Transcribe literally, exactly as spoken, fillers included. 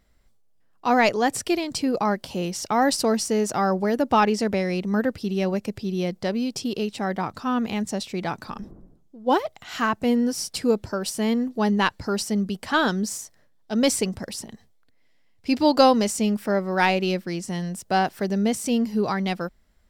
All right, let's get into our case. Our sources are Where the Bodies Are Buried, Murderpedia, Wikipedia, W T H R dot com, Ancestry dot com. What happens to a person when that person becomes a missing person? People go missing for a variety of reasons, but for the missing who are never